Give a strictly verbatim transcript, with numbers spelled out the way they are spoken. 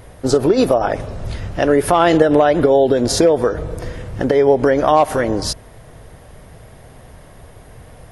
of Levi, and refine them like gold and silver, and they will bring offerings